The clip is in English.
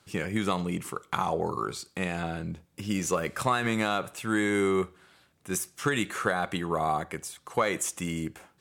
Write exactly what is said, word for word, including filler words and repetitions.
you know, he was on lead for hours, and he's like climbing up through this pretty crappy rock. It's quite steep.